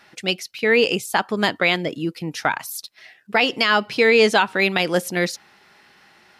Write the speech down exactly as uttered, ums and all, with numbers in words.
which makes Puori a supplement brand that you can trust. Right now, Puori is offering my listeners